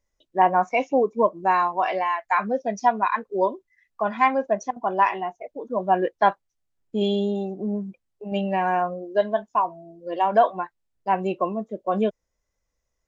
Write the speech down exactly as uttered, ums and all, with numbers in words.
là nó sẽ phụ thuộc vào gọi là tám mươi phần trăm vào ăn uống, còn hai mươi phần trăm còn lại là sẽ phụ thuộc vào luyện tập. Thì ừ, mình là dân văn phòng, người lao động mà, làm gì có một có nhiều